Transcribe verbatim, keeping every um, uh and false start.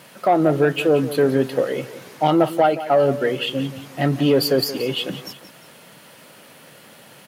work on the Virtual Observatory, on-the-fly calibration, and B associations.